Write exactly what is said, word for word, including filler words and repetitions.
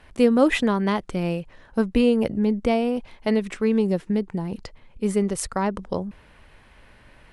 The emotion on that day, of being at midday and of dreaming of midnight, is indescribable.